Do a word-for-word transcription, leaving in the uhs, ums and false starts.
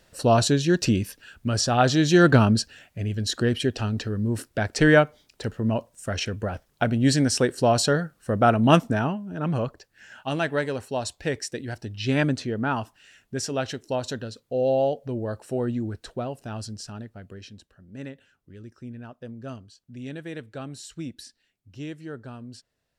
flosses your teeth, massages your gums, and even scrapes your tongue to remove bacteria to promote fresher breath. I've been using the Slate flosser for about a month now, and I'm hooked. Unlike regular floss picks that you have to jam into your mouth, this electric flosser does all the work for you with twelve thousand sonic vibrations per minute, really cleaning out them gums. The innovative gum sweeps give your gums